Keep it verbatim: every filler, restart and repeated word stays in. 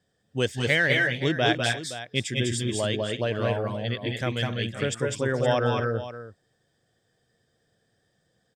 with, with herring, herring bluebacks, bluebacks introduced to the lake later, later on, on, and it becoming a crystal clear water, water